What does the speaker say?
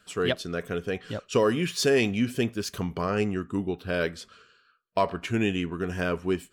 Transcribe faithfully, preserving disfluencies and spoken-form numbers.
rates yep. and that kind of thing. Yep. So are you saying you think this combine your Google Tags opportunity we're going to have with